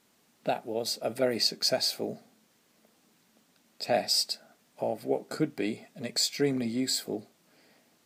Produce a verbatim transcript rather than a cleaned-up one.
that was a very successful test of what could be an extremely useful